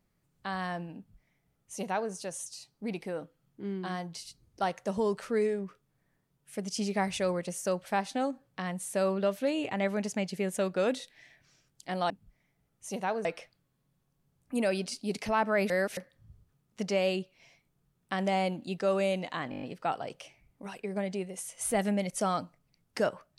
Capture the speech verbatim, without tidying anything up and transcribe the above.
Um, so yeah, that was just really cool. Mm. And like the whole crew for the T G Car show were just so professional and so lovely, and everyone just made you feel so good. And like, so yeah, that was like, you know, you'd you'd collaborate for the day, and then you go in and you've got like, right, you're going to do this seven minute song, go.